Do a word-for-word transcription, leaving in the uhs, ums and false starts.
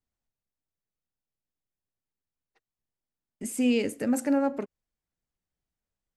Sí, este, más que nada porque